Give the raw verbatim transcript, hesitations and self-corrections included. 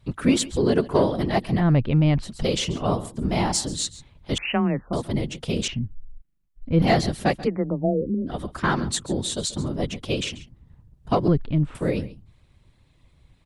Increased political and economic emancipation of the masses has shown itself in education. It has affected the development of a common school system of education, public and free.